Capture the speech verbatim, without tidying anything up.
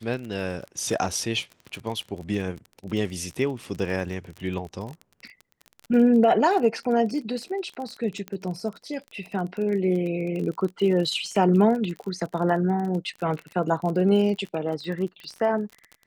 semaines, euh, c'est assez, je, je pense, pour bien, pour bien visiter ou il faudrait aller un peu plus longtemps? Mmh, bah, là, avec ce qu'on a dit, deux semaines, je pense que tu peux t'en sortir. Tu fais un peu les le côté, heu, suisse allemand, du coup, ça parle allemand, où tu peux un peu faire de la randonnée, tu peux aller à Zurich, Lucerne.